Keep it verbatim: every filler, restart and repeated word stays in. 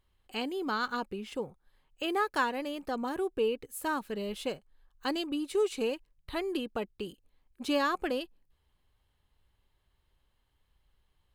enema આપીશું, એના કારણે તમારું પેટ સાફ રહેશે અને બીજું છે ઠંડી પટ્ટી, જે આપણે